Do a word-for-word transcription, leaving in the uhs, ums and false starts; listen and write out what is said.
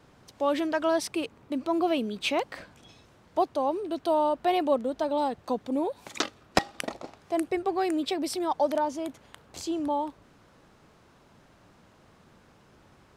Položím takhle hezky pingpongový míček, potom do toho pennyboardu takhle kopnu. Ten pingpongový míček by si měl odrazit přímo